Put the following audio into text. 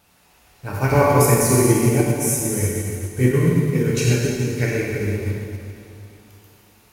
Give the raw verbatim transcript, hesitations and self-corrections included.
Nafarroako zentzugintza zioen, Perun edo Txinatik ekarri ote duten.